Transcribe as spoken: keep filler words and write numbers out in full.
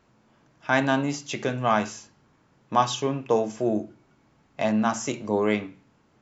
Hainanese chicken rice Mushroom Tofu and Nasi Goreng